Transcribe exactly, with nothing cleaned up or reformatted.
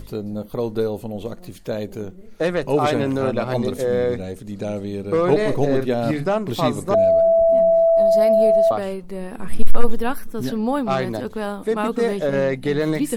een groot deel van onze activiteiten evet, over zijn gegaan naar andere familiebedrijven die daar weer uh, hopelijk honderd jaar plezier van kunnen hebben. En we zijn hier dus bij de archiefoverdracht. Dat is een mooi moment, ook wel, maar ook een beetje